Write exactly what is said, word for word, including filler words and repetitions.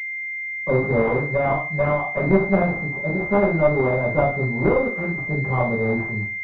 Okay, now, now I just got I just got another way. I got some real interesting combinations